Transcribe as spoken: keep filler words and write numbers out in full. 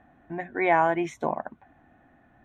Reality Storm.